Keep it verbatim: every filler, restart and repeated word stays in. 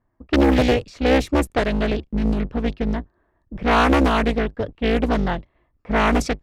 മൂക്കിനുള്ളിലെ ശ്ലേഷ്മസ്തരങ്ങളിൽ നിന്നുത്ഭവിക്കുന്ന ഘ്രാണനാഡികൾക്ക് കേടുവന്നാൽ ഘ്രാണശക്തി